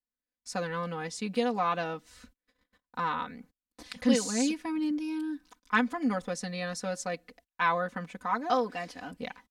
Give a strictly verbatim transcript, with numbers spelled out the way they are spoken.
Southern Illinois. So you get a lot of... Um, cons- Wait, where are you from in Indiana? I'm from Northwest Indiana, so it's like hour from Chicago. Oh, gotcha. Okay. Yeah.